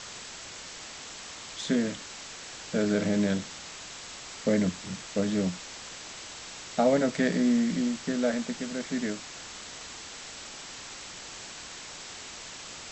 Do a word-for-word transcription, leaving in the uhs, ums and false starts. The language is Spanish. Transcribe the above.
Sí, debe ser genial. Bueno, pues yo. Ah, bueno, que, y, y que la gente que prefirió.